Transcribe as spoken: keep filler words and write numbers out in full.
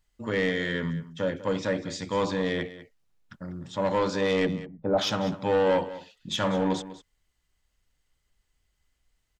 Comunque, cioè, poi sai, queste cose mm, sono cose che lasciano un po', diciamo, lo